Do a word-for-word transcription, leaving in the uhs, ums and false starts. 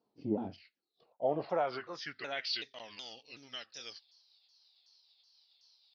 flash, o una frase que el ciutadà accepta o no en un acte de